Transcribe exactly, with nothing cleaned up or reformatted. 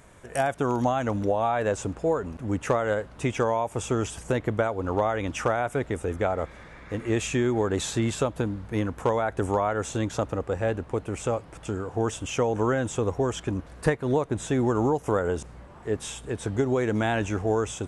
I have to remind them why that's important. We try to teach our officers to think about when they're riding in traffic, if they've got a, an issue or they see something, being a proactive rider, seeing something up ahead, to put their, put their horse and shoulder in so the horse can take a look and see where the real threat is. It's, it's a good way to manage your horse.